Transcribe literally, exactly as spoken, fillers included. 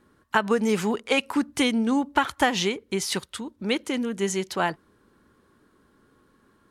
Abonnez-vous, écoutez-nous, partagez et surtout, mettez-nous des étoiles.